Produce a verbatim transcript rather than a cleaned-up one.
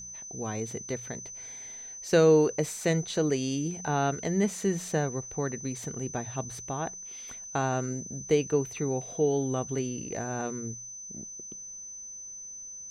Why is it different? So essentially, um, and this is uh, reported recently by HubSpot, um, they go through a whole lovely um,